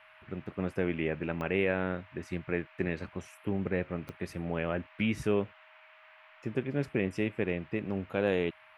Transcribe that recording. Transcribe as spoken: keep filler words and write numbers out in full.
de pronto con la estabilidad de la marea, de siempre tener esa costumbre, de pronto que se mueva el piso. Siento que es una experiencia diferente, nunca la he hecho.